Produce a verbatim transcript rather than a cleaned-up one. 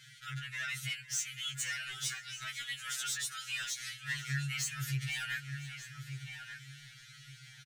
nuestros estudios, alcaldes Lucipriona.